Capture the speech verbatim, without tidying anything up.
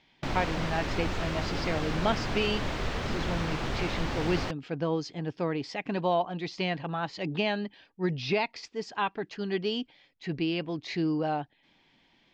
part of the United States than necessarily must be. This is when we petition for wisdom for those in authority. Second of all, understand Hamas again rejects this opportunity to be able to uh,